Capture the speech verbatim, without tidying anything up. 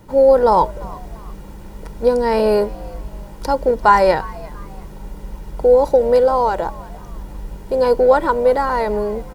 พูดหรอกยังไงถ้ากูไปอ่ะกูก็คงไม่รอดอ่ะยังไงกูก็ทำไม่ได้อะมึง